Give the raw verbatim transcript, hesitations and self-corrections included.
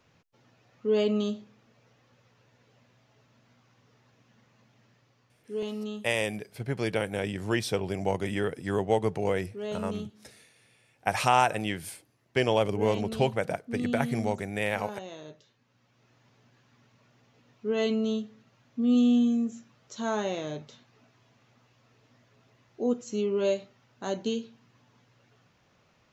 Rainy, rainy, And for people who don't know, you've resettled in Wagga. You're you're a Wagga boy um, rainy, at heart, and you've been all over the world, and we'll talk rainy, about that. But you're back in me, Wagga now. tired. Rainy means tired. Ó ti rẹ Adé.